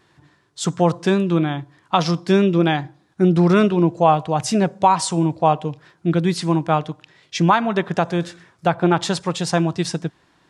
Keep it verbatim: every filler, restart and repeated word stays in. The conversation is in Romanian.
suportându-ne, ajutându-ne, îndurând unul cu altul, a ține pasul unul cu altul, îngăduiți-vă unul pe altul. Și mai mult decât atât, dacă în acest proces ai motiv să te